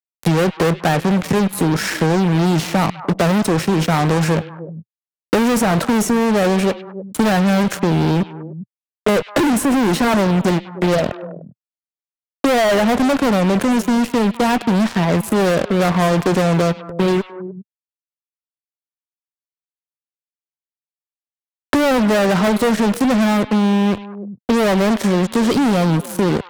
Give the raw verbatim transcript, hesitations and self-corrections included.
别得百分之九十以上，百分之九十以上都是，都是想退休的，就是基本上处于呃四十以上的一个列。对，然后他们可能的重心是家庭、孩子，然后这种的。对的，然后就是基本上，嗯，我们只就是一年一次，